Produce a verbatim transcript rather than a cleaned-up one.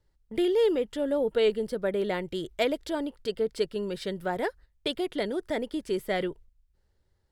ఢిల్లీ మెట్రోలో ఉపయోగించబడేలాంటి electronic ticket checking machine ద్వారా టిక్కెట్లను తనిఖీ చేశారు.